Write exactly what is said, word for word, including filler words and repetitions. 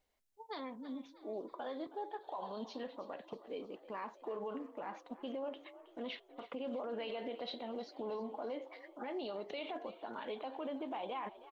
হ্যাঁ, মানে স্কুল কলেজে তো একটা কমন ছিল সবার ক্ষেত্রে যে ক্লাস করবো না, ক্লাস ফাঁকি দেওয়ার মানে সব থেকে বড় জায়গা যেটা সেটা হলো স্কুল এবং কলেজ। আমরা নিয়মিত এটা করতাম, আর এটা করে যে বাইরে